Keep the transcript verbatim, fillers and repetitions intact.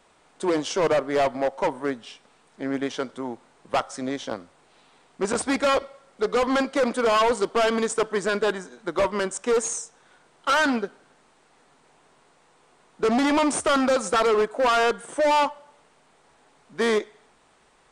to ensure that we have more coverage in relation to vaccination. Mister Speaker, the government came to the House, the Prime Minister presented his, the government's case, and the minimum standards that are required for the